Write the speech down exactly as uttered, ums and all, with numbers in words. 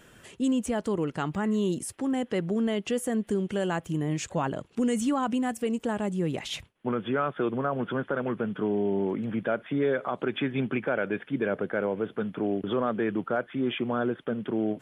Inițiatorul campaniei spune pe bune ce se întâmplă la tine în școală. Bună ziua, bine ați venit la Radio Iași! Bună ziua, să mâna, mulțumesc tare mult pentru invitație. Apreciez implicarea, deschiderea pe care o aveți pentru zona de educație și mai ales pentru